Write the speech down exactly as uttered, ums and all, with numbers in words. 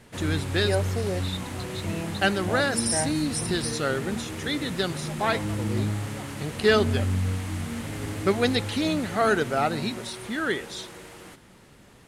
to his business. He also wished to change and the rest seized his servants, treated them spitefully, and killed them. But when the king heard about it, he was furious.